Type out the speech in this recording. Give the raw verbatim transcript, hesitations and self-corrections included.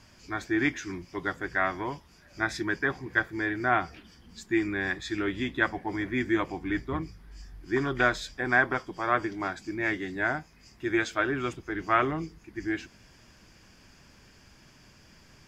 να στηρίξουν τον Καφεκάδο, να συμμετέχουν καθημερινά στην συλλογή και αποκομιδή βιοαποβλήτων, δίνοντας ένα έμπρακτο παράδειγμα στη νέα γενιά και διασφαλίζοντας το περιβάλλον και τη βιωσιμότητα.